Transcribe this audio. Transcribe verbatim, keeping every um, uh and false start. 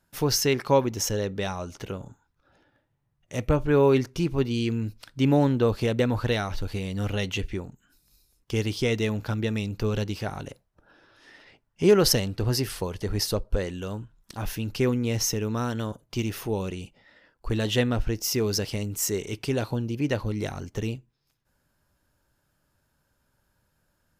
Fosse il Covid sarebbe altro. È proprio il tipo di, di mondo che abbiamo creato che non regge più, che richiede un cambiamento radicale. E io lo sento così forte questo appello affinché ogni essere umano tiri fuori quella gemma preziosa che ha in sé e che la condivida con gli altri,